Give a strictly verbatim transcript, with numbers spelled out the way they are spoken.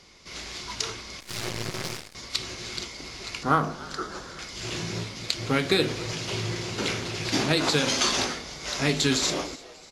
Wow. Very good. I hate to, I hate to